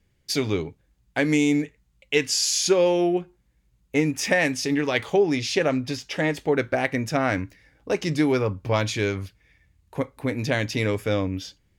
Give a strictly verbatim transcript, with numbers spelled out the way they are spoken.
Sulu. I mean, it's so intense, and you're like, holy shit, I'm just transported back in time. Like you do with a bunch of Qu- Quentin Tarantino films.